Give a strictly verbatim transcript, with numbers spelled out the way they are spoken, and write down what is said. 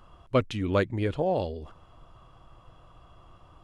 But do you like me at all?